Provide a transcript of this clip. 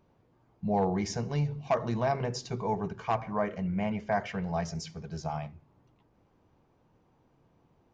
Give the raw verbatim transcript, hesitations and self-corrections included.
More recently, Hartley Laminates took over the copyright and manufacturing license for the design.